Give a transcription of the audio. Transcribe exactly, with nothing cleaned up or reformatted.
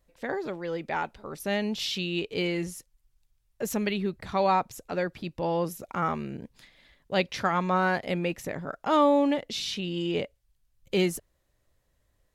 Farrah's a really bad person. She is somebody who co-ops other people's um like trauma and makes it her own. She is